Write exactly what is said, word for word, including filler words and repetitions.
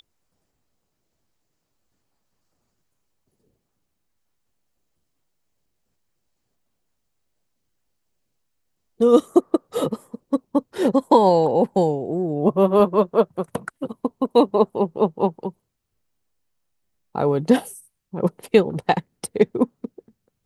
Oh, oh, ooh. I would, I would feel bad too.